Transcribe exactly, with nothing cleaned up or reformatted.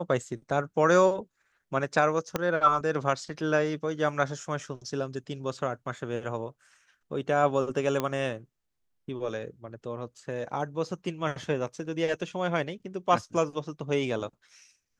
পাইছি তারপরেও মানে চার বছরের আমাদের ভার্সিটি লাইফ, ওই যে আমরা আসার সময় শুনছিলাম যে তিন বছর আট মাসে বের হব, ওইটা বলতে গেলে মানে কি বলে মানে তোর হচ্ছে আট বছর তিন মাস হয়ে যাচ্ছে, যদি এত সময় হয় নাই কিন্তু পাঁচ প্লাস বছর তো হয়েই গেল।